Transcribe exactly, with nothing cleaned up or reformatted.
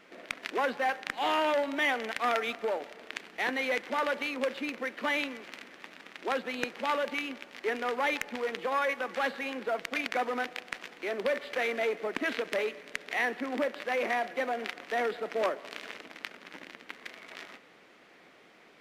was that all men are equal, and the equality which he proclaimed was the equality in the right to enjoy the blessings of free government in which they may participate and to which they have given their support.